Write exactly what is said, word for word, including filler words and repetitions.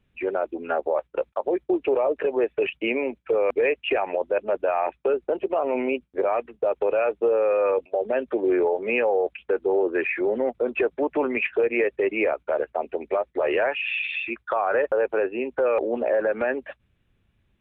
regiunea dumneavoastră. Apoi, cultural, trebuie să știm că Grecia modernă de astăzi, într-un anumit grad, datorează momentului o mie opt sute douăzeci și unu, începutul mișcării Eteria, care s-a întâmplat la Iași și care reprezintă un element